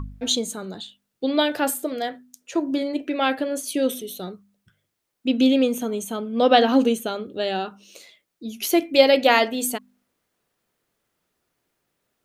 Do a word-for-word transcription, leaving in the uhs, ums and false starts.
insanlar. Bundan kastım ne? Çok bilindik bir markanın C E O'suysan, bir bilim insanıysan, Nobel aldıysan veya yüksek bir yere geldiysen